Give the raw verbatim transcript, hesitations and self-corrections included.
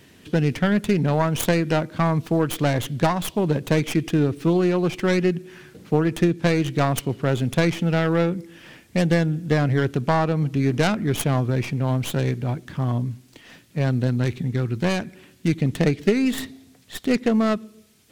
Spend eternity, knowimsaved.com forward slash gospel. That takes you to a fully illustrated forty-two page gospel presentation that I wrote. And then down here at the bottom, do you doubt your salvation? know I'm saved dot com. And then they can go to that. You can take these, stick them up